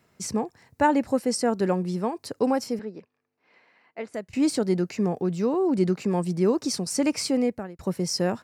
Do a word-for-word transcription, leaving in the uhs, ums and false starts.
par les professeurs de langue vivante au mois de février. Elle s'appuie sur des documents audio ou des documents vidéo qui sont sélectionnés par les professeurs